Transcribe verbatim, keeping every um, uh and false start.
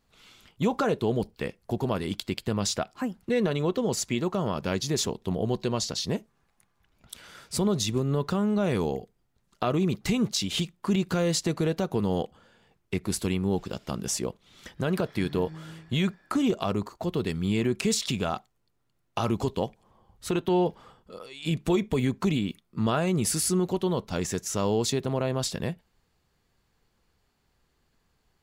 良かれと思ってここまで生きてきてました、はい、で何事もスピード感は大事でしょうとも思ってましたしね。その自分の考えをある意味天地ひっくり返してくれたこのエクストリームウォークだったんですよ。何かっていうと、ゆっくり歩くことで見える景色があること、それと一歩一歩ゆっくり前に進むことの大切さを教えてもらいましてね。